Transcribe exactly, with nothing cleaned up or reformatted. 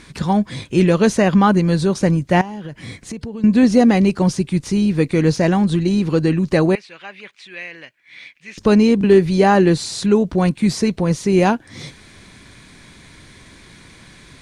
Macron et le resserrement des mesures sanitaires, c'est pour une deuxième année consécutive que le Salon du livre de l'Outaouais sera virtuel. Disponible via le slow point q c point c a,